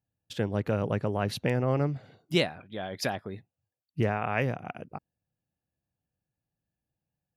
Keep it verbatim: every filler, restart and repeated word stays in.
like a like a lifespan on them. Yeah, yeah, exactly. Yeah, I, I